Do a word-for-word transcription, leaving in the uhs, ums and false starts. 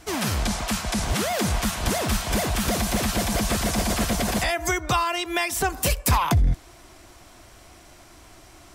Everybody make some TikTok.